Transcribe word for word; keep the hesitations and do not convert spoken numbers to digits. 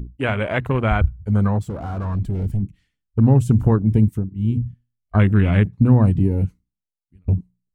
yeah, to echo that and then also add on to it, I think the most important thing for me, I agree. I had no idea, you know,